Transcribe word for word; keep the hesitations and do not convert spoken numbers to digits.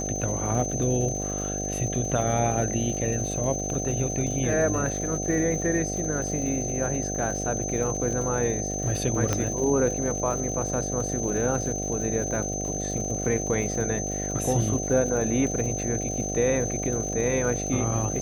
Capital rápido, se tu tá ali querendo só proteger o teu dinheiro. É, né? Mas acho que não teria interesse não, assim, de, de arriscar, sabe? Querer uma coisa mais, mais segura, mais segura, né? Que me, me passasse uma segurança, que poderia estar assim, com frequência, né? Assim. Consultando ali pra gente ver o que que tem, o que que não tem. Eu acho que ah.